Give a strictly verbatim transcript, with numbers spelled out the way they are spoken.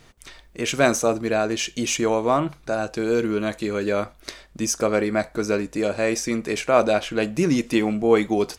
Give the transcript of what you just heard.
És Vance admirális is jól van, tehát ő örül neki, hogy a Discovery megközelíti a helyszínt, és ráadásul egy dilithium bolygót